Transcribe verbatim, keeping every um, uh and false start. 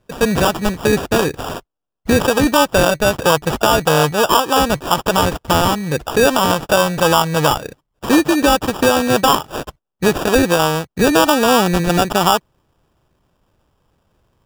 and judgment to suit. The cerebral therapist will prescribe or outline a customized plan with clear milestones along the way. You can get to feeling your best. With Cerebral, you're not alone in the mental health